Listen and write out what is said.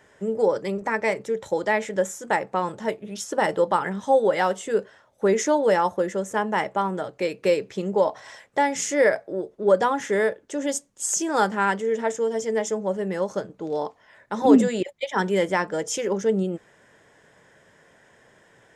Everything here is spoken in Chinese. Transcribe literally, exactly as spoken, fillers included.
苹果那个大概就是头戴式的四百磅，它四百多磅，然后我要去回收，我要回收三百磅的给给苹果，但是我我当时就是信了他，就是他说他现在生活费没有很多，然后我就嗯以非常低的价格，其实我说你